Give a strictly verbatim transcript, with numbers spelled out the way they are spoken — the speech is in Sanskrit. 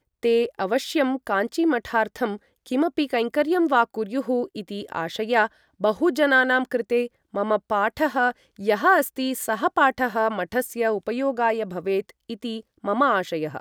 ते अवश्यं काञ्चिमठार्थं किमपि कैङ्कर्यं वा कुर्युः इति आशया बहुजनानां कृते मम पाठः यः अस्ति सः पाठः मठस्य उपयोगाय भवेत् इति मम आशयः।